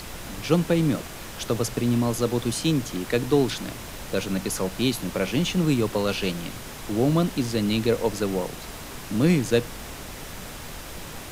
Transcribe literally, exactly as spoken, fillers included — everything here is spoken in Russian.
Джон поймет, что воспринимал заботу Синтии как должное, даже написал песню про женщин в ее положении «Woman is the nigger of the world». Мы за...